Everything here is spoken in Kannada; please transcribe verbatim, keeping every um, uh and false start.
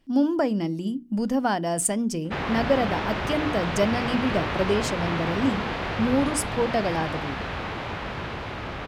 ಮುಂಬೈನಲ್ಲಿ ಬುಧವಾರ ಸಂಜೆ ನಗರದ ಅತ್ಯಂತ ಜನನಿಬಿಡ ಪ್ರದೇಶವೊಂದರಲ್ಲಿ ಮೂರು ಸ್ಫೋಟಗಳಾದವು.